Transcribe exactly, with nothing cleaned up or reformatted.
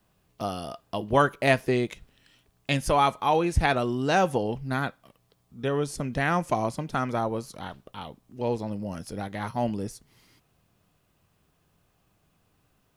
uh, a work ethic. And so I've always had a level, not, there was some downfall. Sometimes I was, I, I well, it was only once that I got homeless.